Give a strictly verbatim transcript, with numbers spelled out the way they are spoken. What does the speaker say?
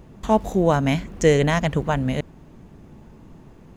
ครอบครัวไหมเจอหน้ากันทุกวันไหม